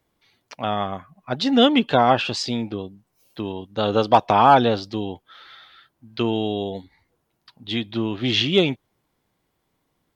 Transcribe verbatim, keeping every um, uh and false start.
a, a dinâmica, acho, assim, do, do, da, das batalhas, do, do, de, do Vigia